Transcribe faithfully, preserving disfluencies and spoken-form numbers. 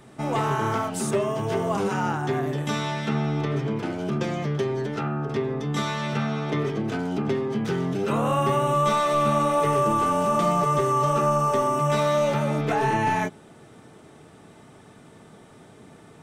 I'm so high. No back.